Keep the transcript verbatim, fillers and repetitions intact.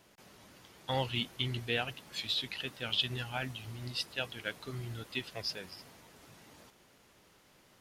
Henri Ingberg fut secrétaire général du ministère de la Communauté française.